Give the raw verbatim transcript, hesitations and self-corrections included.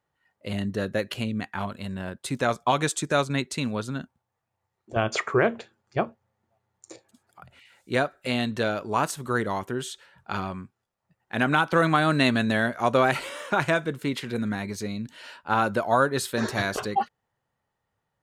and uh, that came out in uh, two thousand August two thousand eighteen, wasn't it? That's correct. Yep. Yep, and uh, lots of great authors. Um, and I'm not throwing my own name in there, although I, I have been featured in the magazine. Uh, the art is fantastic.